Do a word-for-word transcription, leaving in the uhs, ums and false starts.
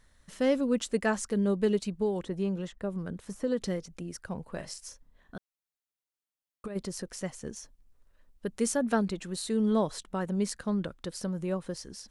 The favour which the Gascon nobility bore to the English government facilitated these conquests and greater successes, but this advantage was soon lost by the misconduct of some of the officers.